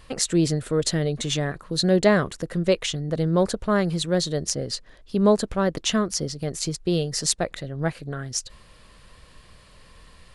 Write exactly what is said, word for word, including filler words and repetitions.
The next reason for returning to Jacques was no doubt the conviction that in multiplying his residences, he multiplied the chances against his being suspected and recognized.